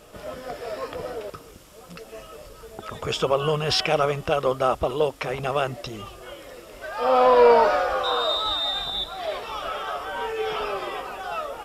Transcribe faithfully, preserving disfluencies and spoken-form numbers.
Con questo pallone scaraventato da Pallocca in avanti.